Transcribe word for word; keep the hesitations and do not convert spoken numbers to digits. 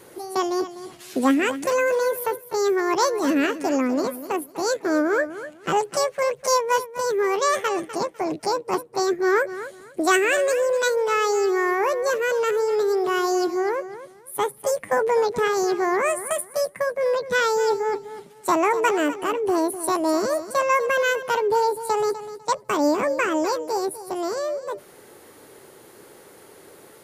चले जहाँ खिलौने सस्ते हो रे, जहाँ खिलौने सस्ते हो, हल्के फुल्के बस्ते हो रे, हल्के फुल्के बस्ते हो, जहाँ नहीं महंगाई हो, जहाँ नहीं महंगाई हो, सस्ती खूब मिठाई हो, सस्ती खूब मिठाई हो। चलो बनाकर भेज चले, चलो बनाकर भेज चले, ये परियों वाले देश चले।